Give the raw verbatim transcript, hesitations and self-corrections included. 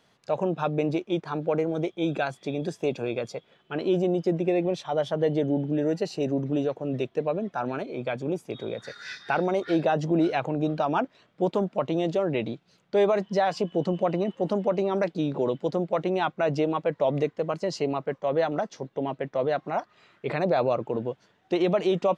তখন ভাববেন যে এই থামপটের মধ্যে এই গাছটি কিন্তু সেট হয়ে গেছে, মানে এই যে নিচের দিকে দেখবেন সাদা সাদা যে রুটগুলি রয়েছে সেই রুটগুলি যখন দেখতে পাবেন তার মানে এই গাছগুলি সেট হয়ে গেছে। তার মানে এই গাছগুলি এখন কিন্তু আমার প্রথম পটিংয়ের জন্য রেডি। তো এবার যা আসি প্রথম পটিংয়ে, প্রথম পটিংয়ে আমরা কী করব? প্রথম পটিংয়ে আপনারা যে মাপের টব দেখতে পাচ্ছেন সেই মাপের টবে আমরা ছোট্ট মাপের টবে আপনারা এখানে ব্যবহার করব। তো এবার এই টব